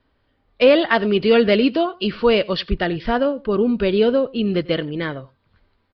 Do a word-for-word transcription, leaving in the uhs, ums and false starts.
Él admitió el delito y fue hospitalizado por un periodo indeterminado.